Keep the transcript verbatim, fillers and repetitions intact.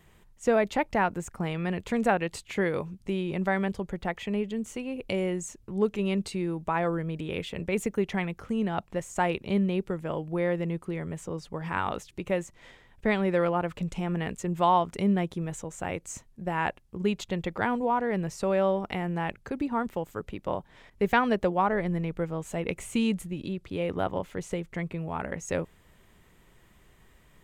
So I checked out this claim, and it turns out it's true. The Environmental Protection Agency is looking into bioremediation, basically trying to clean up the site in Naperville where the nuclear missiles were housed, because apparently there were a lot of contaminants involved in Nike missile sites that leached into groundwater in the soil and that could be harmful for people. They found that the water in the Naperville site exceeds the E P A level for safe drinking water. So